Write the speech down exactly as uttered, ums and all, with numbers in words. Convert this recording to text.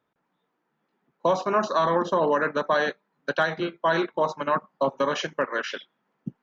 Cosmonauts are also awarded the, the title Pilot Cosmonaut of the Russian Federation.